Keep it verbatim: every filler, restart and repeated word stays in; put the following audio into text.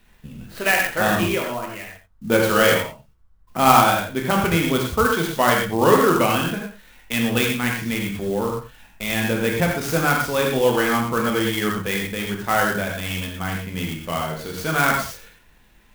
So that's her um, deal on you. That's right. Uh, the company was purchased by Broderbund in late nineteen eighty-four, and uh, they kept the Synapse label around for another year, but they, they retired that name in nineteen eighty-five. So Synapse